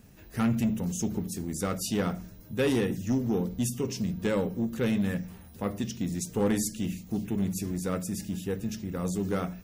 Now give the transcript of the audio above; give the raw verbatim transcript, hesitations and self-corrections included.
Huntington sukob civilizacija, da je jugoistočni deo Ukrajine faktički iz istorijskih, kulturnih, civilizacijskih i etničkih razloga